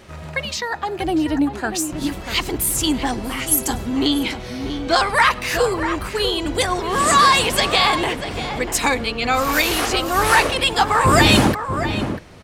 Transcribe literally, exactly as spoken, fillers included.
Pretty sure I'm gonna need a new purse. You haven't seen the last of me. The Raccoon Queen will rise again, returning in a raging reckoning of rain.